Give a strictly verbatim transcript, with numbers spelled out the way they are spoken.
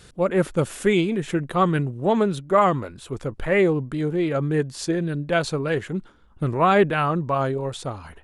What if the fiend should come in woman's garments with a pale beauty amid sin and desolation, and lie down by your side?